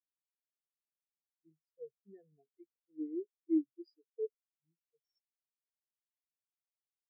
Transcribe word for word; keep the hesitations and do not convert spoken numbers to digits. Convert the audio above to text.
Ils sont finalement écroués et de ce fait licenciés.